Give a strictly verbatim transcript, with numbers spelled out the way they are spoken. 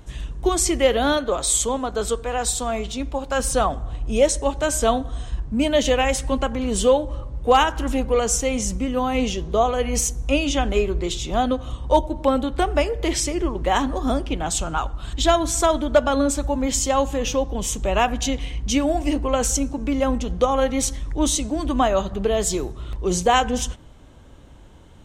Considerando a soma das operações de importação e exportação, Minas Gerais contabilizou quatro vírgula seis bilhões de dólares em janeiro deste ano, ocupando também o terceiro lugar no ranking nacional. Já o saldo da balança comercial fechou com superávit de um vírgula cinco bilhão de dólares, o segundo maior do Brasil. Os dados